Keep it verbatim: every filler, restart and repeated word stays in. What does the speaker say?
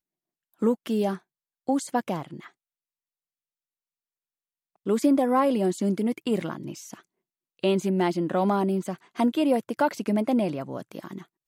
Lukija Usva Kärnä. Lucinda Riley on syntynyt Irlannissa. Ensimmäisen romaaninsa hän kirjoitti kaksikymmentäneljävuotiaana,